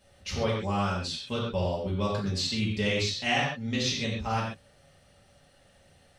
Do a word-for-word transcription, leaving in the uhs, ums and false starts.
Detroit Lions football. We welcome in Steve Deace at Michigan Pod.